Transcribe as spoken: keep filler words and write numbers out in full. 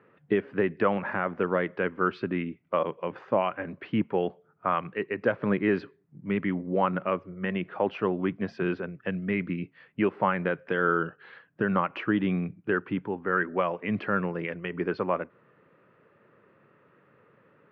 if they don't have the right diversity of, of thought and people, um, it, it definitely is maybe one of many cultural weaknesses, and, and maybe you'll find that they're they're not treating their people very well internally, and maybe there's a lot of